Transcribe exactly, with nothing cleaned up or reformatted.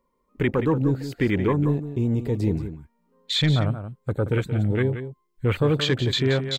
преподобных Спиридона и Никодима. Σήμερα θα κατρέψουμε Νοεμβρίου η Ορθόδοξη Εκκλησία